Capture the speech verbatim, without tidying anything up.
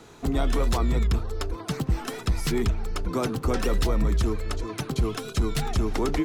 Mia grab one, mia see, God, God, the boy, my cho, cho, cho, cho. What do